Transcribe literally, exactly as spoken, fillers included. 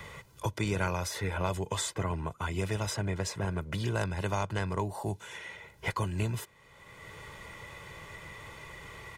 Opírala si hlavu o strom a jevila se mi ve svém bílém hedvábném rouchu jako nymf.